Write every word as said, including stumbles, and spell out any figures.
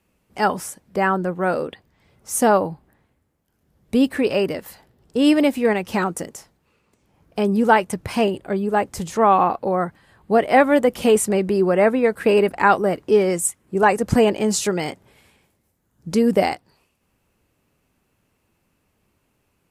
else down the road. So be creative. Even if you're an accountant and you like to paint or you like to draw or whatever the case may be, whatever your creative outlet is, you like to play an instrument, do that.